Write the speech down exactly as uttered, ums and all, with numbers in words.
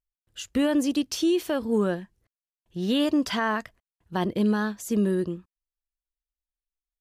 Spüren Sie die tiefe Ruhe, jeden Tag, wann immer Sie mögen.